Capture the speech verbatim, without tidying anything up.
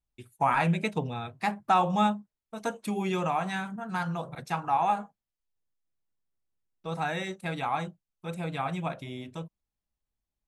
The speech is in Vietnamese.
Thì khoái mấy cái thùng ờ, cát tông á, nó tất chui vô đó nha, nó lăn lộn ở trong đó á. Tôi thấy theo dõi tôi theo dõi như vậy thì tôi